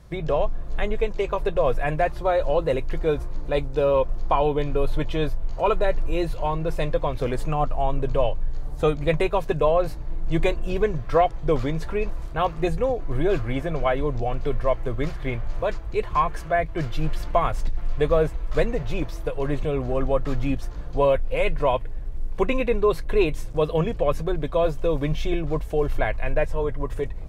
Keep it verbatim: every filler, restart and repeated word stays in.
the door and you can take off the doors, and that's why all the electricals like the power window, switches, all of that is on the center console. It's not on the door. So you can take off the doors. You can even drop the windscreen. Now there's no real reason why you would want to drop the windscreen, but it harks back to Jeep's past, because when the Jeeps, the original World War Two Jeeps, were airdropped, putting it in those crates was only possible because the windshield would fold flat, and that's how it would fit